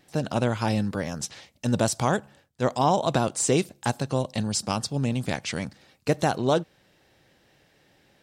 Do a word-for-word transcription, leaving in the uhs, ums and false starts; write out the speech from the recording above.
than other high-end brands. And the best part? They're all about safe, ethical, and responsible manufacturing. Get that lug...